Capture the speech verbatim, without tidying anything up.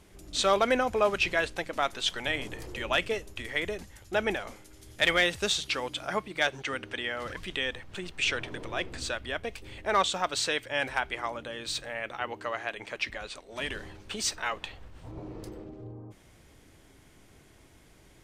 So let me know below what you guys think about this grenade. Do you like it? Do you hate it? Let me know. Anyways, this is Jolt. I hope you guys enjoyed the video. If you did, please be sure to leave a like, because that'd be epic. And also have a safe and happy holidays, and I will go ahead and catch you guys later. Peace out.